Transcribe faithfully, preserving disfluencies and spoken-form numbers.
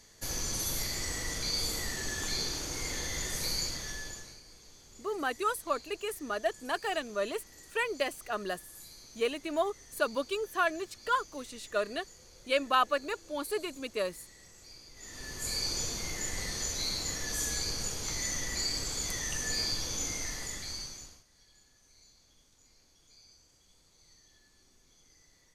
بہٕ متیوس ہوٹلٕ کس مدد نہٕ کرن وٲلس فرنٹ ڈیسک عملس ییٚلہ تمو سۄ بکنگ ژھانڈنٕچ کانٛہہ کوٗشش کٔر نہٕ ییٚمہ باپت مےٚ پونٛسہٕ دِتمٕتۍ ٲسۍ۔